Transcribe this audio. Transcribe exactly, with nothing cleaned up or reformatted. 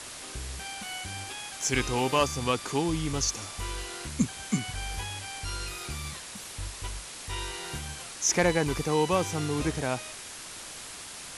するとおばあさんはこう言いました。力が抜けたおばあさんの腕から